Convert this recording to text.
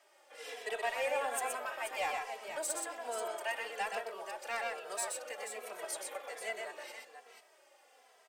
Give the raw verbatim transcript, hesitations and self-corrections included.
Pero para ir avanzando más allá, no solo mostrar el dato por mostrarlo, no solo tener la información por tenerla,